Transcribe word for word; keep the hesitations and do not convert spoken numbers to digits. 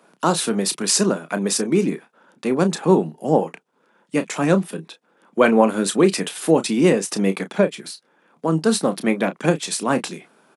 As for Miss Priscilla and Miss Amelia, they went home awed, yet triumphant. When one has waited forty years to make a purchase, one does not make that purchase lightly.